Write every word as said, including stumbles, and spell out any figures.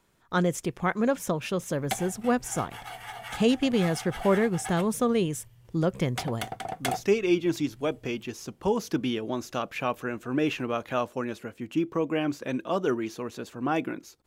on its Department of Social Services website. K P B S reporter Gustavo Solis looked into it. The state agency's webpage is supposed to be a one-stop shop for information about California's refugee programs and other resources for migrants.